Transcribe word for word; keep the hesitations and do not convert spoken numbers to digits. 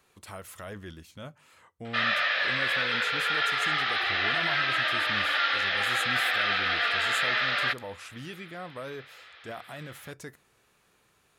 total freiwillig, ne? Und um jetzt mal den Schlusswort zu ziehen, so bei Corona machen wir das natürlich nicht. Also das ist nicht freiwillig. Das ist halt natürlich aber auch schwieriger, weil der eine fette